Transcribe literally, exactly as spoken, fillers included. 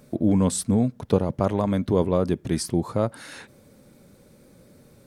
únosnú, ktorá parlamentu a vláde prislúcha.